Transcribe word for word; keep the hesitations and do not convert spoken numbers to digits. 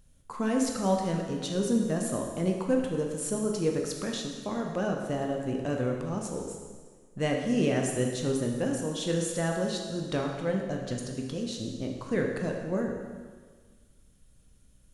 Christ called him a chosen vessel and equipped with a facility of expression far above that of the other apostles, that he, as the chosen vessel, should establish the doctrine of justification in clear-cut word.